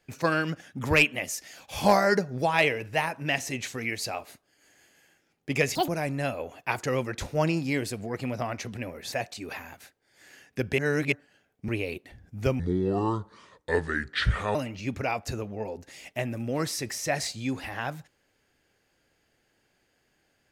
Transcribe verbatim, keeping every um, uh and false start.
confirm greatness. Hardwire that message for yourself. Because what I know after over twenty years of working with entrepreneurs, effect you have, the bigger you create, the more of a challenge you put out to the world, and the more success you have,